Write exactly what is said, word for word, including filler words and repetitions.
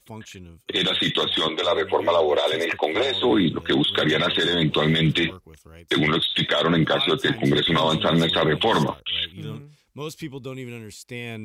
eh, la situación de la reforma laboral en el Congreso y lo que buscarían hacer eventualmente, según lo explicaron, en caso de que el Congreso no avanzara en esa reforma.